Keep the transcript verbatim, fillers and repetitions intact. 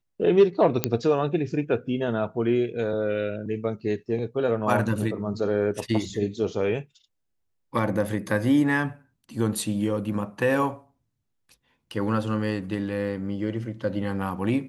E mi ricordo che facevano anche le frittatine a Napoli, eh, nei banchetti, e quelle erano Guarda, ottime per fri- mangiare da sì, passeggio, sai? guarda, frittatine, ti consiglio di Matteo, che è una sono me- delle migliori frittatine a Napoli.